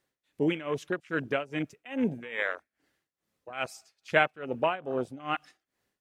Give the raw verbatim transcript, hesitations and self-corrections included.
But we know Scripture doesn't end there. Last chapter of the Bible is not